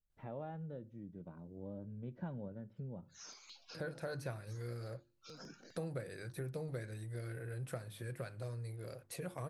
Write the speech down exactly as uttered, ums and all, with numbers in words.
台湾的剧对吧？我没看过，但听过。他是他是讲一个东北的，就是东北的一个人转学转到那个，其实好像